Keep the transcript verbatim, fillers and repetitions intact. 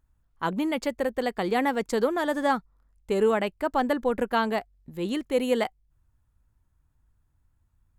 அக்னி நட்சத்திரத்துல கல்யாணம் வெச்சதும் நல்லது தான். தெரு அடைக்க பந்தல் போட்ருக்காங்க. வெயில் தெரியல.